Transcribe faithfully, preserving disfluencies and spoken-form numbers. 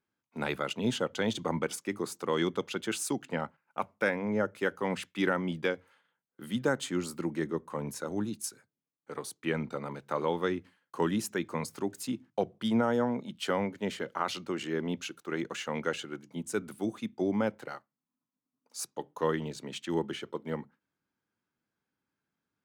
Najważniejsza część bamberskiego stroju to przecież suknia, a tę, jak jakąś piramidę, widać już z drugiego końca ulicy. Rozpięta na metalowej, kolistej konstrukcji, opina ją i ciągnie się aż do ziemi, przy której osiąga średnicę dwóch i pół metra. Spokojnie zmieściłoby się pod nią